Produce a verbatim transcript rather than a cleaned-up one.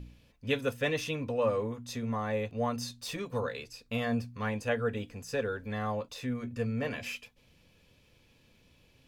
give the finishing blow to my once too great, and my integrity considered, now too diminished